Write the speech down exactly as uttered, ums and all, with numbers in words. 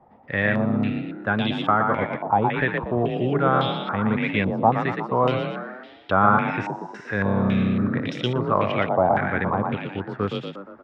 Ähm, dann die Frage, ob iPad Pro oder iMac vierundzwanzig Zoll. Da ist ähm, extrem großer Ausschlag bei, bei dem iPad Pro zwischen